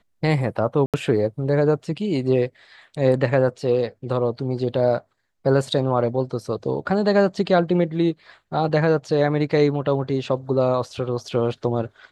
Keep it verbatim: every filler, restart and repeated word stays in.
হ্যাঁ হ্যাঁ, তা তো অবশ্যই। এখন দেখা যাচ্ছে কি যে এ, দেখা যাচ্ছে, ধরো তুমি যেটা প্যালেস্টাইন ওয়ারে বলতেছো, তো ওখানে দেখা যাচ্ছে কি আলটিমেটলি দেখা যাচ্ছে আমেরিকাই মোটামুটি সবগুলা অস্ত্র টস্ত্র তোমার